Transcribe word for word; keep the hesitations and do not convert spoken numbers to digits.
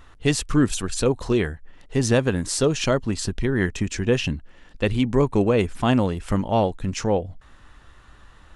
His proofs were so clear, his evidence so sharply superior to tradition, that he broke away finally from all control.